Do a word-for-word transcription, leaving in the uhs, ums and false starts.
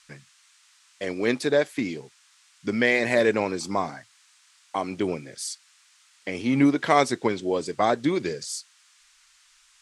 and went to that field, the man had it on his mind. I'm doing this. And he knew the consequence was, if I do this,